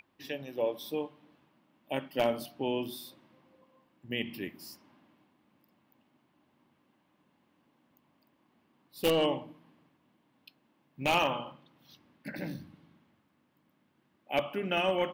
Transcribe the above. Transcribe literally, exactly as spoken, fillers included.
is also a transpose matrix. So now, up to now, what